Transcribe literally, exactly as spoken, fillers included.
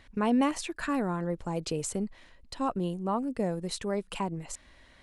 My master Chiron, replied Jason, taught me long ago the story of Cadmus.